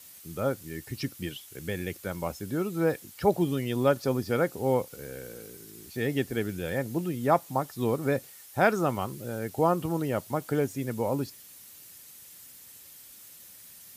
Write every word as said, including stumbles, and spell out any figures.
da küçük bir bellekten bahsediyoruz ve çok uzun yıllar çalışarak o e, şeye getirebildiler. Yani bunu yapmak zor ve her zaman e, kuantumunu yapmak, klasiğini bu alış